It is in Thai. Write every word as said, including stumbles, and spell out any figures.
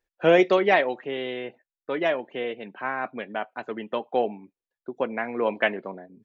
เฮ้ยโต๊ะใหญ่โอเคโต๊ะใหญ่โอเคเห็นภาพเหมือนแบบอัศวินโต๊ะกลมทุกคนนั่งรวมกันอยู่ตรงนั้น